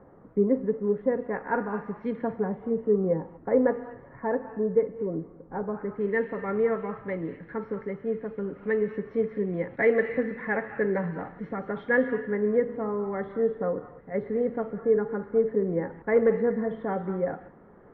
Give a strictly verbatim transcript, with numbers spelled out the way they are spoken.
بنسبة مشاركة أربعة وستين فاصلة عشرين بالمئة. قائمة حركة نداء تونس أربعة وثلاثين ألف أربعمئة وأربعة وثمانين خمسة وثلاثين فاصلة ثمانية وستين بالمئة. قائمة حزب حركة النهضة تسعة عشر ألف وثمانمئة وتسعة وعشرين صوت عشرين فاصلة اثنين وخمسين بالمئة. قائمة جبهة الشعبية